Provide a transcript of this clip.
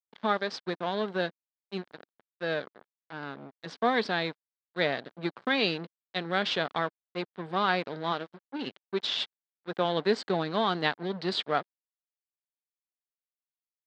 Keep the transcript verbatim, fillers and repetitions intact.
harvest with all of the in- the um, as far as I read, Ukraine and Russia are they provide a lot of wheat, which with all of this going on, that will disrupt